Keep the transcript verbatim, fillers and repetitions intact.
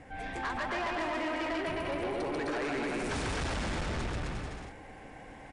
तुमने खाई नहीं।